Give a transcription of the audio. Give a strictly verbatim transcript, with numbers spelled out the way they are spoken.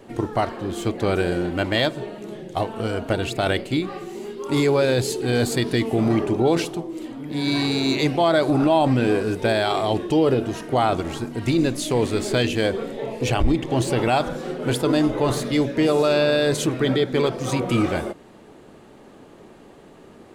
por parte do doutor Mamed para estar aqui, e eu aceitei com muito gosto. E embora o nome da autora dos quadros, Dina de Souza, seja já muito consagrado, mas também me conseguiu pela, surpreender pela positiva.